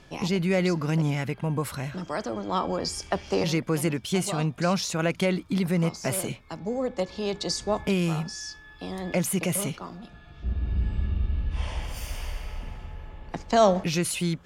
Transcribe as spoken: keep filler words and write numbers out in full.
J'ai dû aller au grenier avec mon beau-frère. J'ai posé le pied sur une planche sur laquelle il venait de passer. Et elle s'est cassée. Je suis